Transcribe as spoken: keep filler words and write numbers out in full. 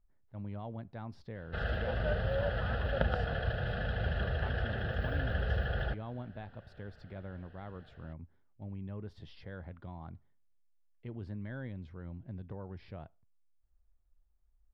Then we all went downstairs together. After approximately twenty minutes, we all went back upstairs together into Robert's room when we noticed his chair had gone. It was in Marion's room and the door was shut.